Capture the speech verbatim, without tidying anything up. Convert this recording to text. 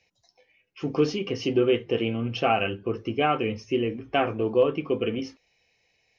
Fu così che si dovette rinunciare al porticato in stile tardo gotico previsto.